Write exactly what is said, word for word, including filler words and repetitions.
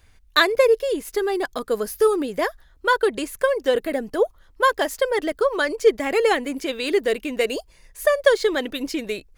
అందరికి ఇష్టమైన ఒక వస్తువు మీద మాకు డిస్కౌంట్ దొరకడంతో మా కస్టమర్లకు మంచి ధరలు అందించే వీలు దొరికిందని సంతోషమనిపించింది.